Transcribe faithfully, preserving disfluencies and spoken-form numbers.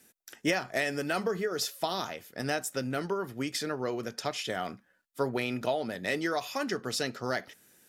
Yeah, and the number here is five, and that's the number of weeks in a row with a touchdown for Wayne Gallman. And you're one hundred percent correct.